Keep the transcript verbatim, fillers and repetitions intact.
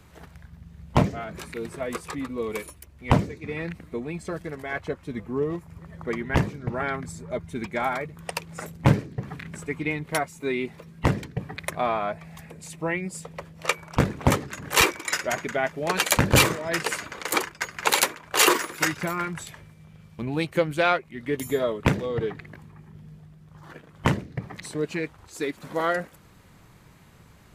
Alright, so this is how you speed load it. You're going to stick it in. The links aren't going to match up to the groove, but you're matching the rounds up to the guide. Stick it in past the uh, springs. Back it back once, twice, three times. When the link comes out, you're good to go. It's loaded. Switch it, safe to fire.